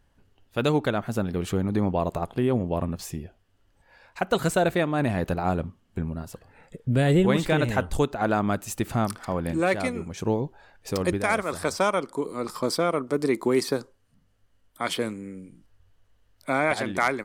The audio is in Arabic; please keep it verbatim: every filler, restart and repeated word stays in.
فده هو كلام حسن اللي قبل شوي انه دي مباراه عقليه ومباراه نفسيه. حتى الخساره فيها ما نهايه العالم بالمناسبه، وإن كانت حتخط علامات استفهام حوالين لكن مشروعه. انت عارف الخساره الكو... الخساره البدري كويسه عشان آه عشان تعلم